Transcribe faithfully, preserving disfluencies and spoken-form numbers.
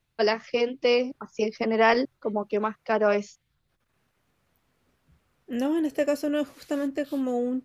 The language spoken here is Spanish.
a la gente, así en general, como que más caro es. No, en este caso no es justamente como un